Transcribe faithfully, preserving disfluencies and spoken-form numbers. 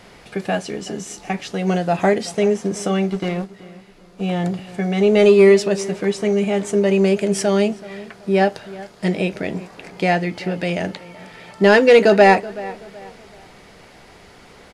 professors is actually one of the hardest things in sewing to do. And for many, many years, what's the first thing they had somebody make in sewing? Yep, an apron gathered to a band. Now I'm going to go back